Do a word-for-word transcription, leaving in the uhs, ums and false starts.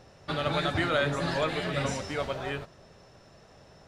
Cuando una buena vibra es lo mejor, pues uno lo motiva para seguir.